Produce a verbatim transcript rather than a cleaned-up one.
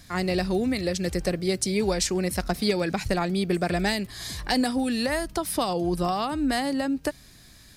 عن له من لجنة التربية والشؤون الثقافية والبحث العلمي بالبرلمان أنه لا تفاوض ما لم ت...